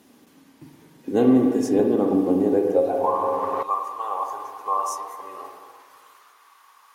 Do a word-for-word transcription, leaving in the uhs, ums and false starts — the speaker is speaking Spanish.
Finalmente, sellando la compañía declara: lanzó una grabación titulada Symphony No.